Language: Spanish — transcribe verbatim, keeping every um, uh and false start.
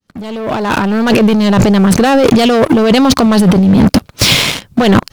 ya lo, a, la, a la norma que tiene la pena más grave, ya lo, lo veremos con más detenimiento. Bueno,